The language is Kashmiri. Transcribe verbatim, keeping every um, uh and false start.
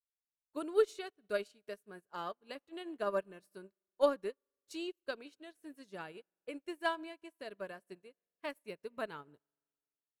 کُنوُہ شیتھ دُشیٖتھس منٛز آو لیٚفٹیٚننٛٹ گورنر سُنٛد عۄہدٕ چیف کمشنر سٕنٛزِ جایہِ انتظامیہ کِس سربراہ سٕنٛدِ حیثیتہٕ بناونہٕ۔